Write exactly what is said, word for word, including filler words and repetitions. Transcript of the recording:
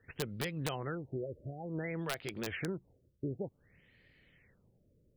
It's a big donor. He has high name recognition. He's a